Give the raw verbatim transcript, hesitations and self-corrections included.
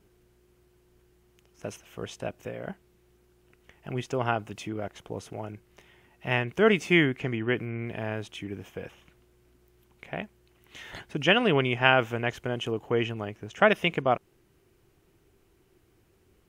So that's the first step there. And we still have the two x plus one. And thirty-two can be written as two to the fifth. Okay? So generally when you have an exponential equation like this, try to think about